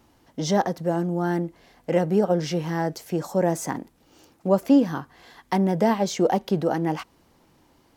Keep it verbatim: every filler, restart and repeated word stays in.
جاءت بعنوان ربيع الجهاد في خراسان، وفيها أن داعش يؤكد أن